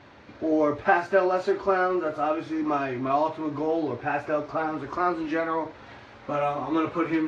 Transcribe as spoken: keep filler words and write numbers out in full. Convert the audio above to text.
or pastel lesser clowns. That's obviously my, my ultimate goal, or pastel clowns, or clowns in general. But uh, I'm going to put him